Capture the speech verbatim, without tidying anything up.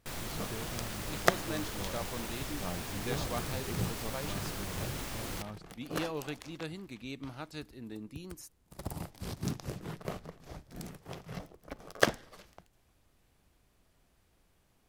Ich muss menschlich davon reden, der Schwachheit ihres Fleisches, wie ihr eure Glieder hingegeben hattet in den Dienst.